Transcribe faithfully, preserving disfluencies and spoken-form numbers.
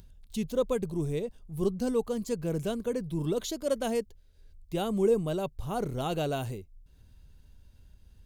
चित्रपटगृहे वृद्ध लोकांच्या गरजांकडे दुर्लक्ष करत आहेत, त्यामुळे मला फार राग आला आहे.